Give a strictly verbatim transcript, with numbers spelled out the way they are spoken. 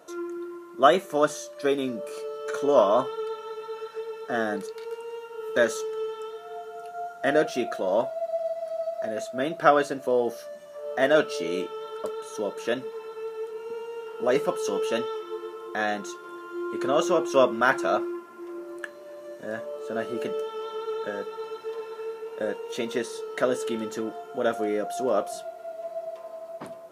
Life Force Draining Claw, and there's Energy Claw, and its main powers involve energy absorption, life absorption, and he can also absorb matter. Uh, so that he can uh, uh, change his color scheme into whatever he absorbs.